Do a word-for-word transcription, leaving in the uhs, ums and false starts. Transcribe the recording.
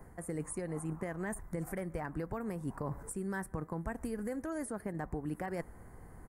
las elecciones internas del Frente Amplio por México. Sin más por compartir, dentro de su agenda pública,